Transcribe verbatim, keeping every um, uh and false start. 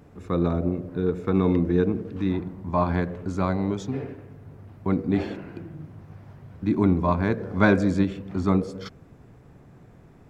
verladen, äh, vernommen werden, die Wahrheit sagen müssen und nicht die Unwahrheit, weil sie sich sonst